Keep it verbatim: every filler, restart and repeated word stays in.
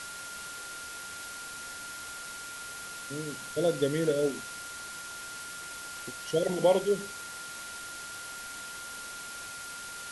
مم. بلد جميلة أوي. شرم برضو.